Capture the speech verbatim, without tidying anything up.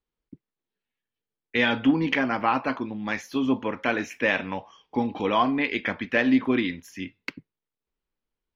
È ad unica navata con un maestoso portale esterno con colonne e capitelli corinzi.